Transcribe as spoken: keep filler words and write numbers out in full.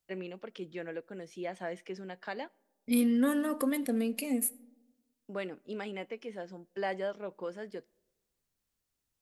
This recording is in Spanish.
termino porque yo no lo conocía. ¿Sabes qué es una cala? Y no, no, coméntame qué es. Bueno, imagínate que esas son playas rocosas. Yo